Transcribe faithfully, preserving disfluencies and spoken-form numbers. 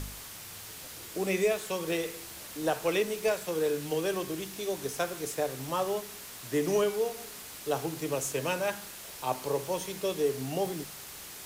una idea sobre la polémica sobre el modelo turístico que sabe que se ha armado de nuevo las últimas semanas a propósito de movilidad.